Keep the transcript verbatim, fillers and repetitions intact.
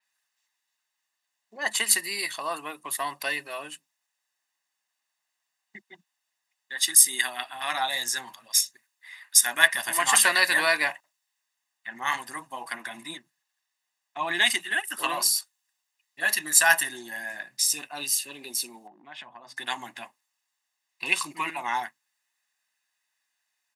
لا تشيلسي دي خلاص بقى، كل سنه وانت طيب يا راجل. لا تشيلسي هار عليا الزمن خلاص. بس خلي بالك في ألفين وعشرة مانشستر يونايتد واجع كان معاهم دروجبا وكانوا جامدين. او اليونايتد اليونايتد خلاص، اليونايتد من ساعه السير اليس فيرجنسون وماشي وخلاص كده هم انتهوا، تاريخهم كله معاه.